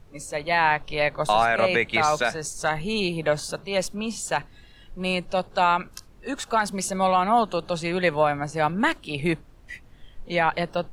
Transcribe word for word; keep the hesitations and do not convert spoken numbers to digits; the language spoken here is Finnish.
niissä jääkiekossa, skeittauksessa, hiihdossa, ties missä. Niin tota, yksi kans, missä me ollaan oltu tosi ylivoimaisia, on mäkihyppy. Ja, ja tot,